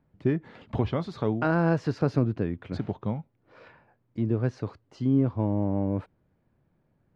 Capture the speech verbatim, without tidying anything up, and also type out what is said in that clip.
Le prochain, ce sera où? Ah, ce sera sans doute à Uccle. C'est pour quand? Il devrait sortir en